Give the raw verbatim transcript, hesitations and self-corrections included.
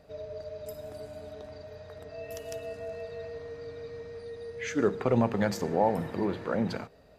Shooter put him up against the wall and blew his brains out.